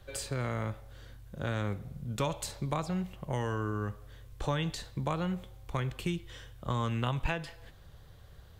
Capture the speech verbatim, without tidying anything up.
Uh, uh, dot button or point button, point key on numpad.